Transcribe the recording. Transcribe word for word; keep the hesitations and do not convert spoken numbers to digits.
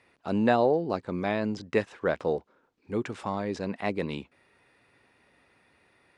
A knell like a man's death rattle notifies an agony.